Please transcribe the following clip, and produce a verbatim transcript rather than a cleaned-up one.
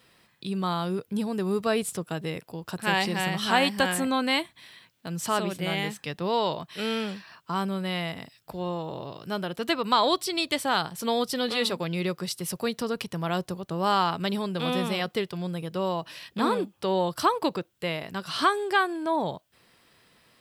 今日本でも Uber Eats とかでこう活躍してるその配達のね、はいはいはいはい、あのサービスなんですけど、ね、うん、あのねこうなんだろう、例えばまあお家にいてさ、そのお家の住所を入力して、うん、そこに届けてもらうってことは、まあ、日本でも全然やってると思うんだけど、うん、なんと韓国ってなんか半岸の